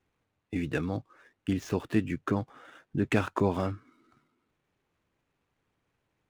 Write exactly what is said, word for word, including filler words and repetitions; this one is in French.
Évidemment, il sortait du camp de Karakorum.